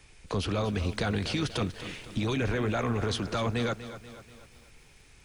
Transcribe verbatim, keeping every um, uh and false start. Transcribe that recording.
consulado mexicano en Houston, y hoy les revelaron los resultados negativos